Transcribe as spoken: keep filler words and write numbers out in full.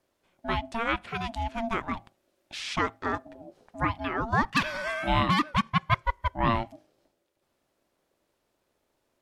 My dad kind of gave him that, like, shut up right now look. Yeah. Right.